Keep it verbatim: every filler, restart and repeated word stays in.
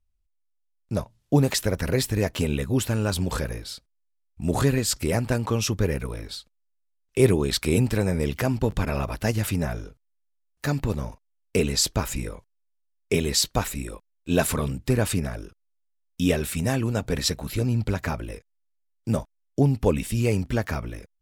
No, un extraterrestre a quien le gustan las mujeres. Mujeres que andan con superhéroes. Héroes que entran en el campo para la batalla final. Campo no, el espacio. El espacio, la frontera final. Y al final una persecución implacable. No, un policía implacable.